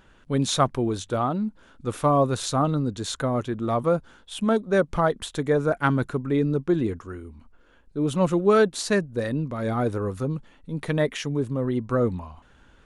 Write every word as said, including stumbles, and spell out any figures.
When supper was done, the father, son, and the discarded lover smoked their pipes together amicably in the billiard-room. There was not a word said then by either of them in connection with Marie Bromar.